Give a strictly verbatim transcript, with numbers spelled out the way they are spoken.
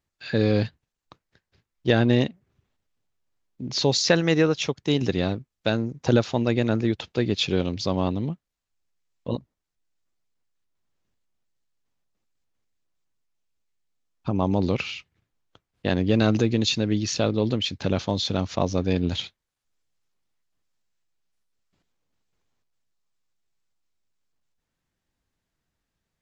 Ee, yani sosyal medyada çok değildir ya. Ben telefonda genelde YouTube'da geçiriyorum zamanımı. O- Tamam, olur. Yani genelde gün içinde bilgisayarda olduğum için telefon süren fazla değildir.